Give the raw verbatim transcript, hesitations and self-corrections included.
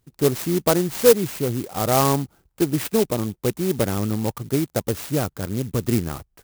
تُلسی پنٕنۍ سٲری شٲہی آرام تہٕ وشنوٗ پنُن پتی بناونہٕ مۄکھٕ گٔیہِ تپسیا کرنہِ بدری ناتھ۔